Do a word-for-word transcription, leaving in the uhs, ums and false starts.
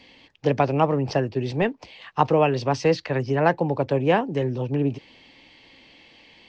del Patronat Provincial de Turisme ha aprovat les bases que regiran la convocatòria del dos mil vint.